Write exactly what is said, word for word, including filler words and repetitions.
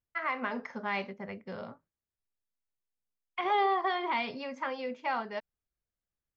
他还蛮可爱的，他的歌，还又唱又跳的。